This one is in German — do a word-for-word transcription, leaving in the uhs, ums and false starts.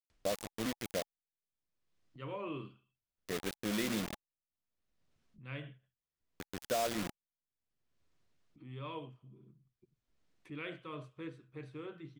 Warst du Politiker? Jawohl. Okay, bist du Lenin? Nein. Bist du Stalin? Ja, vielleicht als pers persönlich